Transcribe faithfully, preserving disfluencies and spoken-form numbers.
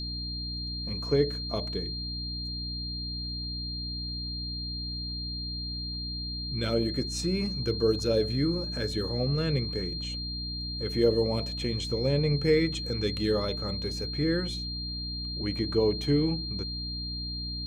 and click Update. Now you could see the bird's eye view as your home landing page. If you ever want to change the landing page and the gear icon disappears, we could go to the